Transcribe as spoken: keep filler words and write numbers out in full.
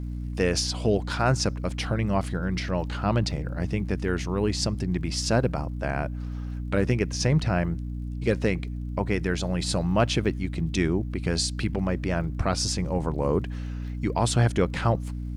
this whole concept of turning off your internal commentator. I think that there's really something to be said about that. But I think at the same time, you got to think, okay, there's only so much of it you can do because people might be on processing overload. You also have to account